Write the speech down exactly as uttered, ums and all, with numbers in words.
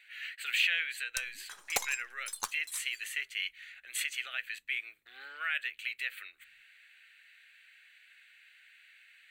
sort of shows that those people in Uruk did see the city and city life as being radically different.